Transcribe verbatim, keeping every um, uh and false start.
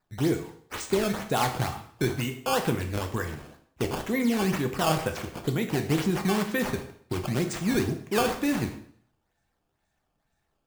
Goo, Stamps dot com is the ultimate no-brainer. It streamlines your processes to make your business more efficient, which makes you less busy.